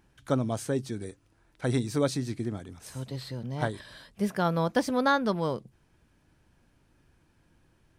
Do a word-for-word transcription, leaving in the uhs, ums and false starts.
出荷の真っ最中で大変忙しい時期でもあります。そうですよね、はい、ですからあの私も何度も